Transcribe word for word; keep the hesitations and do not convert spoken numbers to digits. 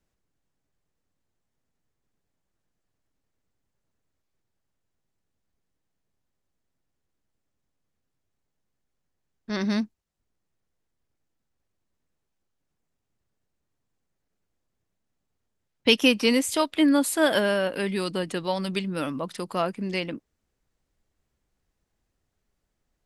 Hı hı. Peki Janis Joplin nasıl e, ölüyordu acaba? Onu bilmiyorum. Bak çok hakim değilim.